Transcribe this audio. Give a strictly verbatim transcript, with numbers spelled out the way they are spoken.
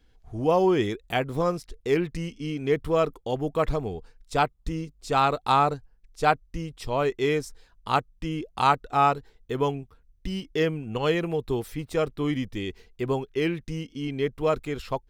হুয়াওয়ের advanced LTE network অবকাঠামো চারটি চার আর, চারটি ছয় এস, আটটি আট আর এবং টিএম নয়ের মতো ফিচার তৈরিতে এবং এলটিই নেটওয়ার্কের